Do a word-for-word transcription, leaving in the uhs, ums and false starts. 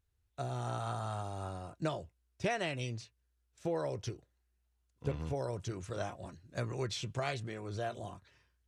Uh, no, ten innings, four oh two. Took mm-hmm. four oh two for that one, which surprised me it was that long.